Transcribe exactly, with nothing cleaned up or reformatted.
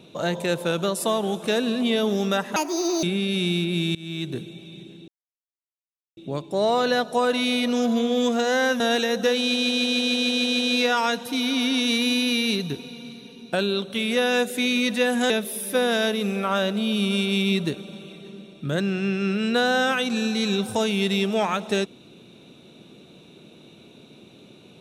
فبصرك اليوم حديد وقال قرينه هذا لدي عتيد ألقيا في جهنم كفار عنيد مناع للخير معتد